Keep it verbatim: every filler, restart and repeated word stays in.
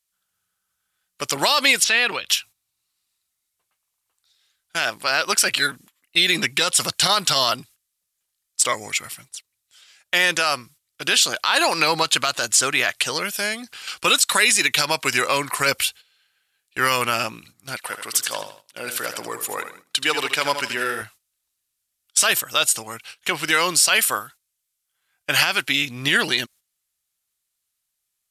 But the raw meat sandwich. Ah, it looks like you're eating the guts of a tauntaun. Star Wars reference. And um, additionally, I don't know much about that Zodiac Killer thing, but it's crazy to come up with your own crypt, your own, um, not crypt, what's it called? I already forgot the word for it. To be able to come up with your cipher, that's the word. Come up with your own cipher and have it be nearly